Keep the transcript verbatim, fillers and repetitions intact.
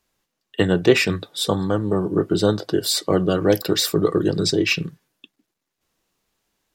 In addition, some member representatives are directors for the organization.